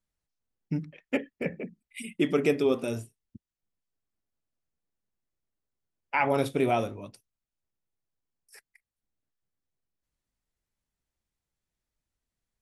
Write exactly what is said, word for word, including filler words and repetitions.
¿Y por qué tú votaste? Ah, bueno, es privado el voto.